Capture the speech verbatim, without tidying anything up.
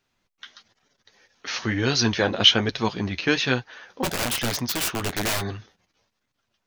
Früher sind wir an Aschermittwoch in die Kirche und anschließend zur Schule gegangen.